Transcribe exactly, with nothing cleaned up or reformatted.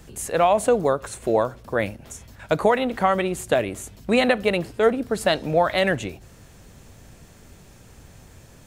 It also works for grains. According to Carmody's studies, we end up getting thirty percent more energy